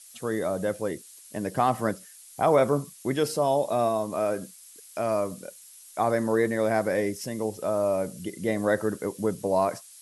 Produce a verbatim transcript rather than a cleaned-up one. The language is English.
country, uh, definitely in the conference. However, we just saw um, uh, uh, Ave Maria nearly have a single uh, g- game record with blocks.